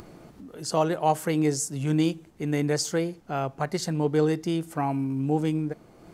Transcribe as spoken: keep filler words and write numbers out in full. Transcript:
its offering is unique in the industry. Uh, partition mobility from moving the